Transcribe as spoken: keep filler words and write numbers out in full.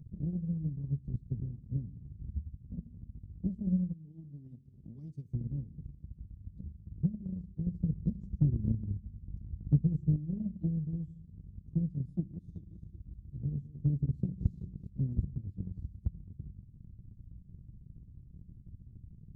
ordinary writers forgot when. As for having an ordinary writer forgot, that was also extraordinary, because we read in verse twenty-six, verse twenty-six in this passage.